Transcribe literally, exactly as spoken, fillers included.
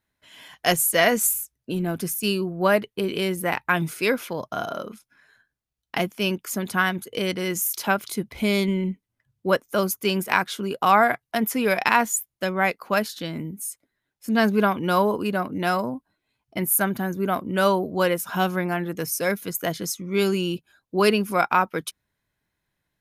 assess, you know, to see what it is that I'm fearful of. I think sometimes it is tough to pin what those things actually are until you're asked the right questions. Sometimes we don't know what we don't know, and sometimes we don't know what is hovering under the surface that's just really waiting for an opportunity.